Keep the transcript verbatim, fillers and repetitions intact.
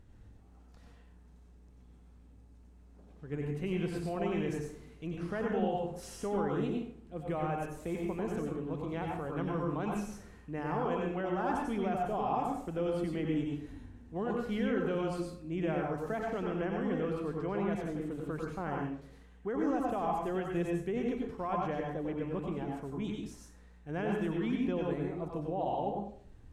We're going to continue this morning in this incredible story of God's faithfulness that we've been looking at for a number of months now. And where last we left off, for those who maybe weren't here, or those need a refresher on their memory, or those who are joining us maybe for the first time, where we left off, there was this big project that we've been looking at for weeks, and that is the rebuilding of the wall